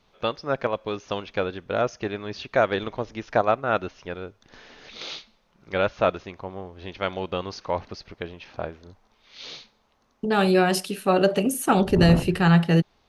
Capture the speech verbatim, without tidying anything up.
tanto naquela posição de queda de braço que ele não esticava, ele não conseguia escalar nada, assim, era engraçado, assim, como a gente vai moldando os corpos pro que a gente faz, né? Não, e eu acho que fora a tensão que deve ficar na queda.